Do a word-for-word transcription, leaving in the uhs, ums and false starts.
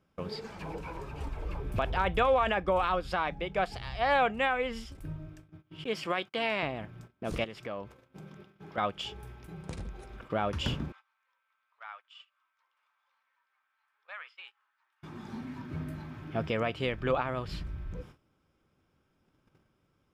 But I don't wanna go outside because oh no, is she's right there. Okay, let's go. Crouch. Crouch. Crouch. Where is he? Okay, right here. Blue arrows.